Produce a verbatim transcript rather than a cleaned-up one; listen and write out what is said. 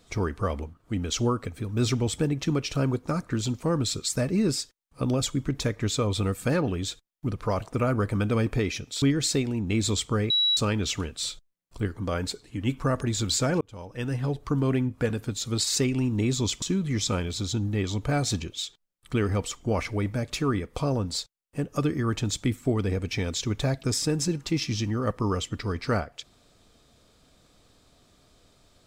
Tory problem. We miss work and feel miserable spending too much time with doctors and pharmacists. That is, unless we protect ourselves and our families with a product that I recommend to my patients. Xlear Saline Nasal Spray Sinus Rinse. Xlear combines the unique properties of xylitol and the health-promoting benefits of a saline nasal spray to soothe your sinuses and nasal passages. Xlear helps wash away bacteria, pollens, and other irritants before they have a chance to attack the sensitive tissues in your upper respiratory tract.